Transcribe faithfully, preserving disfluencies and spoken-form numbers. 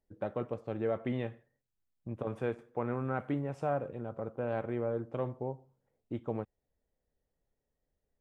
el taco al pastor lleva piña. Entonces ponen una piña asar en la parte de arriba del trompo y como